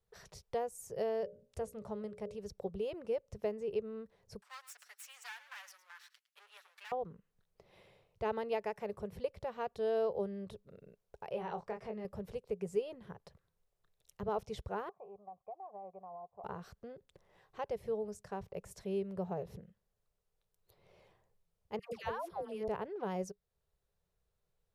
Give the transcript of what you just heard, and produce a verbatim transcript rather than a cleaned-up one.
dass äh, das ein kommunikatives Problem gibt, wenn sie eben so kurze, präzise Anweisungen macht in ihrem Glauben. Da man ja gar keine Konflikte hatte und er auch gar keine Konflikte gesehen hat. Aber auf die Sprache eben ganz generell genauer zu achten, hat der Führungskraft extrem geholfen. Eine klar formulierte Anweisung